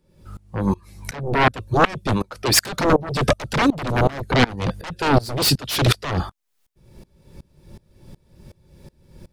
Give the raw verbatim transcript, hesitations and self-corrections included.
как бы этот мэппинг, то есть как оно будет отрендерено на экране, это зависит от шрифта.